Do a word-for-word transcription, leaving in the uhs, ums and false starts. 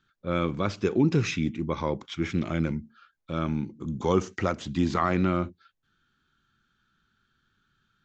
äh, was der Unterschied überhaupt zwischen einem ähm, Golfplatzdesigner